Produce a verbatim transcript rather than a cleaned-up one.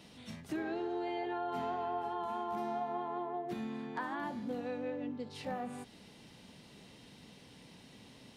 Through it all, I've learned to trust.